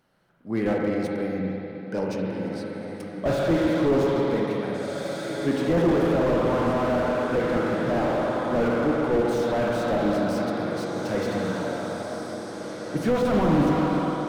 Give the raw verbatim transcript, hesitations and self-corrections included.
Weirdo bees being Belgian bees. I speak, of course, of Ben Knapp, who together with fellow winemaker Greg Duncan Bauer wrote a book called Slab Studies and Sixpence, Tasting. If you're someone who's